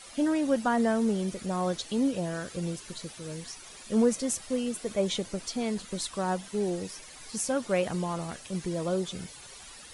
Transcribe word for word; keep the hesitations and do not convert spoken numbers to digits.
Henry would by no means acknowledge any error in these particulars, and was displeased that they should pretend to prescribe rules to so great a monarch and theologian.